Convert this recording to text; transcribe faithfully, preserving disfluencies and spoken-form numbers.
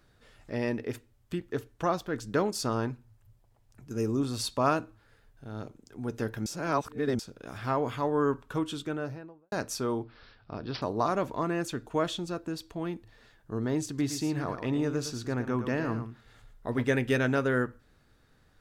And if if prospects don't sign, do they lose a spot uh, with their sal? How how are coaches going to handle that? So uh, just a lot of unanswered questions at this point. It remains to be seen how any of this is going to go down. Are we going to get another